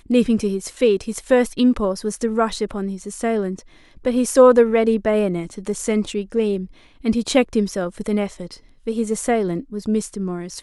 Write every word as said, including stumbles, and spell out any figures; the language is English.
Leaping to his feet, his first impulse was to rush upon his assailant, but he saw the ready bayonet of the sentry gleam, and he checked himself with an effort, for his assailant was Mister Morris